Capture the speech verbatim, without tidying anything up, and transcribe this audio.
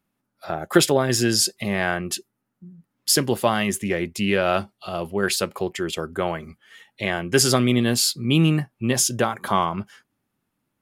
uh, crystallizes and simplifies the idea of where subcultures are going. And this is on meaningness, meaningness dot com.